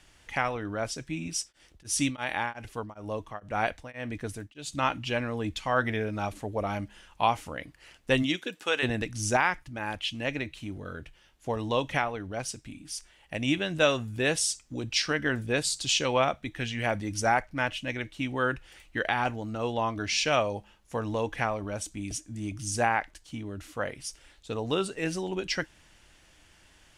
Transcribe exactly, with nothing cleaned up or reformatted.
calorie recipes to see my ad for my low carb diet plan because they're just not generally targeted enough for what I'm offering. Then you could put in an exact match negative keyword for low calorie recipes. And even though this would trigger this to show up because you have the exact match negative keyword, your ad will no longer show for low calorie recipes the exact keyword phrase. So it is a little bit tricky.